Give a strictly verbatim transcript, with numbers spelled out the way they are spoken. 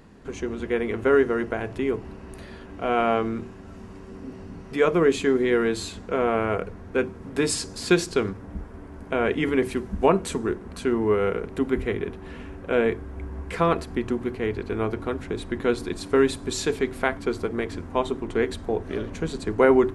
Consumers are getting a very, very bad deal. Um, the other issue here is uh, that this system, uh, even if you want to re to uh, duplicate it, uh, can't be duplicated in other countries because it's very specific factors that makes it possible to export the electricity. Where would